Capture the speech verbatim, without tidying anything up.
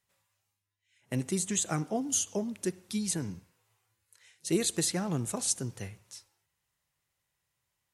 En het is dus aan ons om te kiezen. Zeer speciaal een vastentijd.